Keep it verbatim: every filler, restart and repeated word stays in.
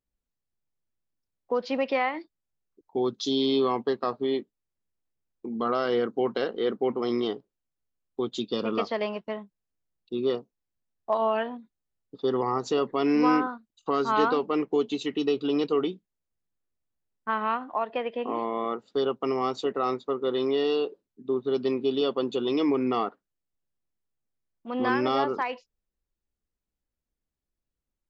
कोची में क्या है? कोची वहाँ पे काफी बड़ा एयरपोर्ट है, एयरपोर्ट वहीं है। कोची ठीक है, केरला। चलेंगे फिर। ठीक है। और फिर वहां से अपन वहाँ। फर्स्ट डे तो हाँ अपन कोची सिटी देख लेंगे थोड़ी। हाँ हाँ, और क्या दिखेंगे? और फिर अपन वहां से ट्रांसफर करेंगे। दूसरे दिन के लिए अपन चलेंगे मुन्नार। मुन्नार में जरा मुन्नार। साइट